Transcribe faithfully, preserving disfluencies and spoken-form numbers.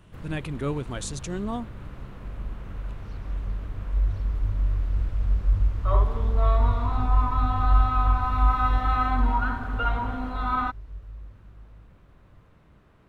Then I can go with my sister-in-law?